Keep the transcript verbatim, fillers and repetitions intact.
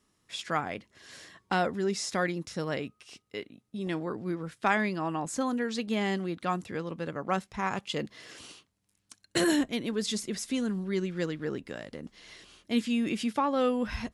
stride. Uh, really starting to like, you know, we're, we were firing on all cylinders again. We had gone through a little bit of a rough patch, and and it was just, it was feeling really, really, really good. And and if you if you follow